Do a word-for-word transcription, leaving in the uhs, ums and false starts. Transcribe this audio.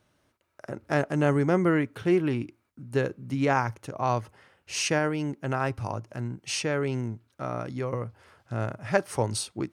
and, and I remember it clearly, the the act of sharing an iPod and sharing uh, your uh, headphones with